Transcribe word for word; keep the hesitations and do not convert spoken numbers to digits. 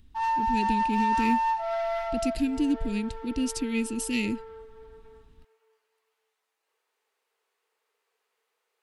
replied Don Quixote. But to come to the point, what does Teresa say?